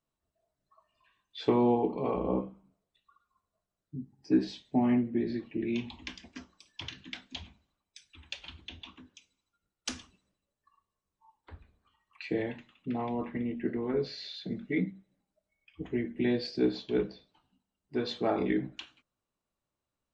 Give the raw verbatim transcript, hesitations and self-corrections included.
So uh, this point basically okay, now what we need to do is simply replace this with this value.